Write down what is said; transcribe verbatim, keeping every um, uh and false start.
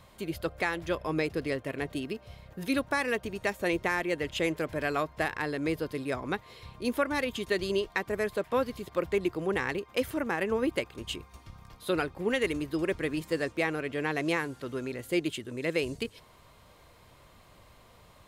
di stoccaggio o metodi alternativi, sviluppare l'attività sanitaria del Centro per la lotta al mesotelioma, informare i cittadini attraverso appositi sportelli comunali e formare nuovi tecnici. Sono alcune delle misure previste dal Piano Regionale Amianto duemilasedici duemilaventi